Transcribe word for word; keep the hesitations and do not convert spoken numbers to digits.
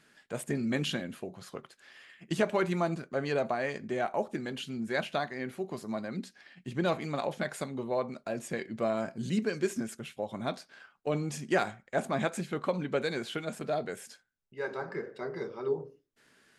das den Menschen in den Fokus rückt. Ich habe heute jemand bei mir dabei, der auch den Menschen sehr stark in den Fokus immer nimmt. Ich bin auf ihn mal aufmerksam geworden, als er über Liebe im Business gesprochen hat. Und ja, erstmal herzlich willkommen, lieber Dennis. Schön, dass du da bist. Ja, danke, danke. Hallo.